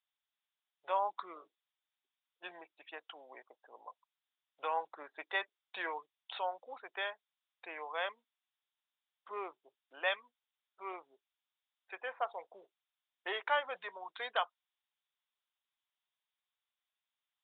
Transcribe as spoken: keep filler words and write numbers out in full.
Donc, euh, il mystifiait tout, oui, effectivement. Donc, euh, c'était son cours, c'était théorème, preuve, lemme, preuve. C'était ça son cours. Et quand il veut démontrer,